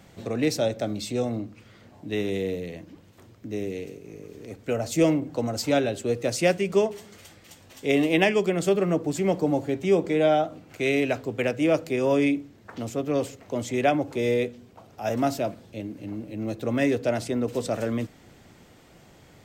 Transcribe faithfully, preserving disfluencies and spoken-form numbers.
Prolesa de esta misión de, de exploración comercial al sudeste asiático, en, en algo que nosotros nos pusimos como objetivo, que era que las cooperativas que hoy nosotros consideramos que además en, en, en nuestro medio están haciendo cosas realmente